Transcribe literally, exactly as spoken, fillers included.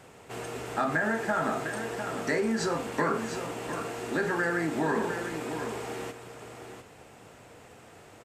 Americana, Days of Birth, Literary World.